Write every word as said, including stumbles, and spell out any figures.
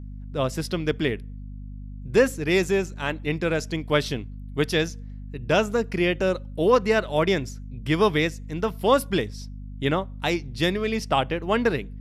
the system they played. This raises an interesting question, which is, does the creator owe their audience giveaways in the first place? You know, I genuinely started wondering.